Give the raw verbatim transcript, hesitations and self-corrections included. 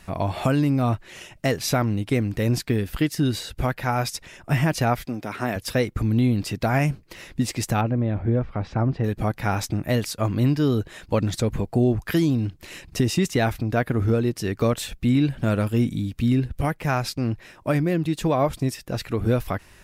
og holdninger, alt sammen igennem Danske Fritidspodcast. Og her til aften, der har jeg tre på menuen til dig. Vi skal starte med at høre fra samtalepodcasten Alt om Intet, hvor den står på gode grin. Til sidst i aften, der kan du høre lidt godt bilnørderi i bilpodcasten. Og imellem de to afsnit, der skal du høre fra